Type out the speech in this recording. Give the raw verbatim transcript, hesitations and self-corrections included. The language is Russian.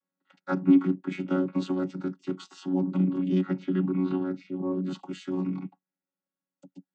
Одни предпочитают называть этот текст сводным, другие хотели бы называть его дискуссионным.